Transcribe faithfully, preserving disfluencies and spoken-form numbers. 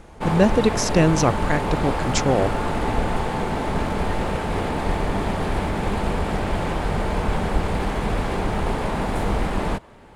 The method extends our practical control.